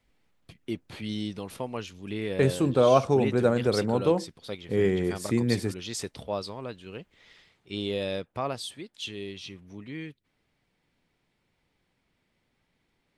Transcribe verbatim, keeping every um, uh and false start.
Et puis, dans le fond, moi, je voulais, Es un euh, je trabajo voulais devenir completamente psychologue. remoto, C'est pour ça que j'ai fait, j'ai fait eh, un bac en sin necesidad. psychologie. C'est trois ans la durée. Et euh, par la suite, j'ai, j'ai voulu